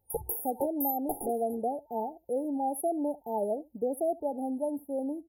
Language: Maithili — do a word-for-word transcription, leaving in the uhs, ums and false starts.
खतम नामित बवंडर आ एहि मौसम में आयल दोसर प्रभंजन श्रेणी